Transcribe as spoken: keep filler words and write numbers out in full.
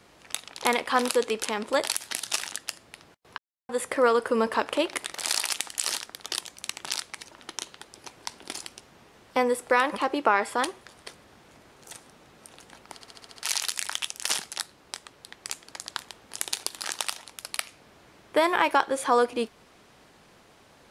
and it comes with the pamphlet. I have this Corilla-Kuma cupcake, and this brown capybara-san, then I got this Hello Kitty.